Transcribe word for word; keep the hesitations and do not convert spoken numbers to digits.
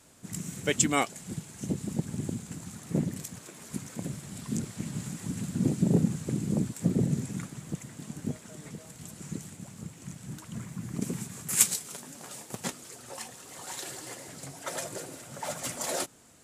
Fetch him up.